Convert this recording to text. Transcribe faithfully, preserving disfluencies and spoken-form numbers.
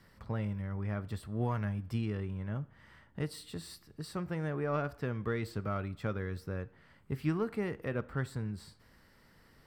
plane, or we have just one idea, you know? It's just it's something that we all have to embrace about each other, is that if you look at, at a person's